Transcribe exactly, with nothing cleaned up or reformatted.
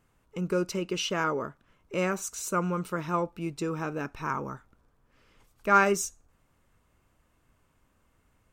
and go take a shower. Ask someone for help. You do have that power. Guys,